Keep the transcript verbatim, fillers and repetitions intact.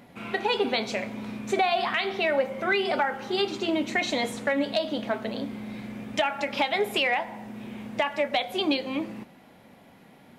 The Pig Adventure. Today I'm here with three of our PhD nutritionists from the Akey Company. Doctor Kevin Sierra, Doctor Betsy Newton,